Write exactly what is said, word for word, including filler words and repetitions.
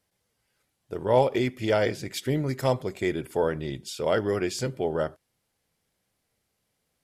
The raw A P I is extremely complicated for our needs, so I wrote a simple wrapper.